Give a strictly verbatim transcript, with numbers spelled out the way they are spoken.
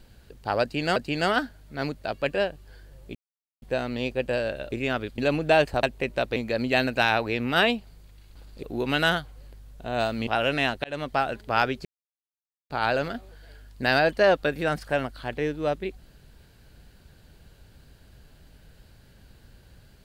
පවතිනවා තිනවා නමුත් අපට මේකට ඉතින් අපි මිල මුදල් සපත්ෙත් අපේ ගමි ජනතාවගෙන්මයි උවමනා මේ පරණ අකඩම පාවිච්චි පාලම නැවත ප්‍රතිසංස්කරණ කටයුතු අපි